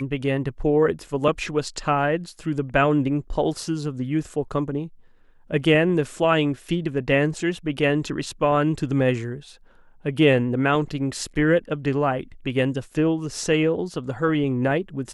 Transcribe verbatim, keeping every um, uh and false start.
began to pour its voluptuous tides through the bounding pulses of the youthful company. Again the flying feet of the dancers began to respond to the measures. Again the mounting spirit of delight began to fill the sails of the hurrying night with